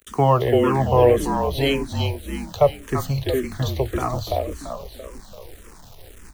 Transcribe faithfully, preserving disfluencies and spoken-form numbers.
scored in Middlesbrough's eight Cup defeat to Crystal Palace.